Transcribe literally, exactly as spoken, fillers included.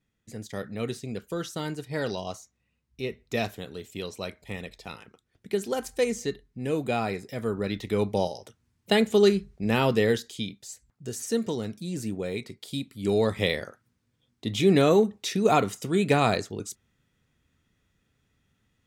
and start noticing the first signs of hair loss, it definitely feels like panic time. Because let's face it, no guy is ever ready to go bald. Thankfully, now there's Keeps, the simple and easy way to keep your hair. Did you know two out of three guys will experience